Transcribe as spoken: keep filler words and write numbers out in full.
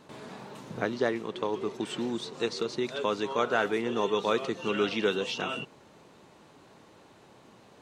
ولی در این اتاق به خصوص احساس یک تازه‌کار در بین نابغه‌های تکنولوژی را داشتم.